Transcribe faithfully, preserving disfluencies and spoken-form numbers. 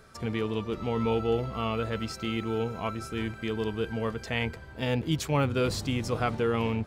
It's going to be a little bit more mobile. Uh, the heavy steed will obviously be a little bit more of a tank. And each one of those steeds will have their own